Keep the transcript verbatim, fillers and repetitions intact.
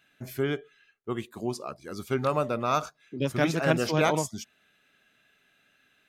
Phil wirklich großartig. Also Phil Neumann danach, das für Ganze mich einer der stärksten. Halt